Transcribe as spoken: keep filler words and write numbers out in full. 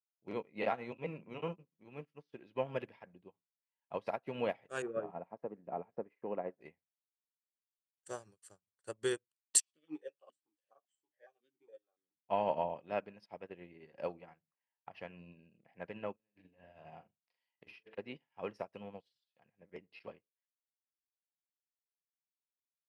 ويو يعني يومين يومين يومين في نُص الأسبوع هم اللي بيحددوها، أو ساعات يوم واحد، أيوه، أيوه. على حسب ال على حسب الشغل عايز إيه. فاهمك، فاهمك. طب بتشتغل من إمتى أصلًا؟ بتتحركوا الصبح يعني بدري والّا آه، آه، لأ بنصحى بدري أوي يعني، عشان إحنا بيننا وبين ال الشركة دي حوالي ساعتين ونُص، يعني إحنا بعيد شوية.